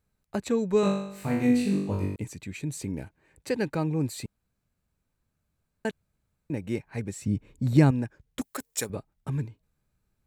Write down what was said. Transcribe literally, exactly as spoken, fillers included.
ꯑꯆꯧꯕ financial audit ꯏꯟꯁꯇꯤꯇ꯭ꯌꯨꯁꯟꯁꯤꯡꯅ ꯆꯠꯅ-ꯀꯥꯡꯂꯣꯟꯁꯤꯡ ꯍꯥꯏꯕꯁꯤ ꯌꯥꯝꯅ ꯇꯨꯀꯠꯆꯕ ꯑꯃꯅꯤ꯫